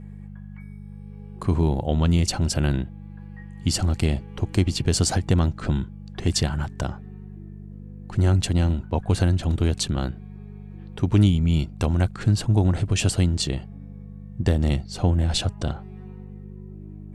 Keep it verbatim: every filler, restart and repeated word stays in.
그 후 어머니의 장사는 이상하게 도깨비집에서 살 때만큼 되지 않았다. 그냥저냥 먹고 사는 정도였지만 두 분이 이미 너무나 큰 성공을 해보셔서인지 내내 서운해하셨다.